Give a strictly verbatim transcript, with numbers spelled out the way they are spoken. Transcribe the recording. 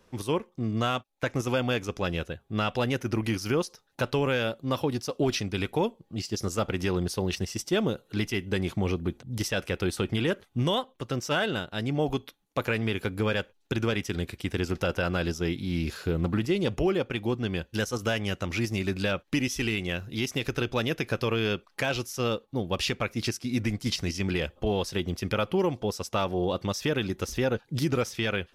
взор на так называемые экзопланеты, на планеты других звезд, которые находятся очень далеко, естественно, за пределами Солнечной системы, лететь до них может быть десятки, а то и сотни лет, но потенциально они могут, по крайней мере, как говорят предварительные какие-то результаты анализа и их наблюдения, более пригодными для создания там жизни или для переселения. Есть некоторые планеты, которые, кажется, ну, вообще практически идентичны Земле по средним температурам, по составу атмосферы, литосферы, гидросферы.